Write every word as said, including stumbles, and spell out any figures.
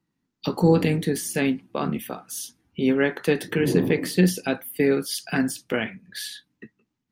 According to Saint Boniface, he erected crucifixes at fields and springs.